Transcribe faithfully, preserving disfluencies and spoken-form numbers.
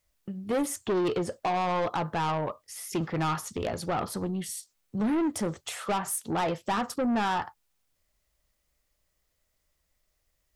this gate is all about synchronicity as well. So when you learn to trust life, that's when that